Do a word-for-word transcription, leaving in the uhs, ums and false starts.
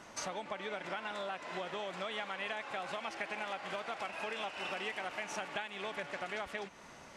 Segon període, arribant en l'equador, no hi ha manera que els homes que tenen la pilota perforin la porteria que defensa Dani López, que també va fer un...